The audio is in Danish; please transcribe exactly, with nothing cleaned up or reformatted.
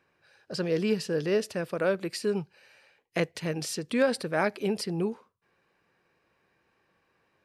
og som jeg lige har siddet og læst her for et øjeblik siden, at hans dyreste værk indtil nu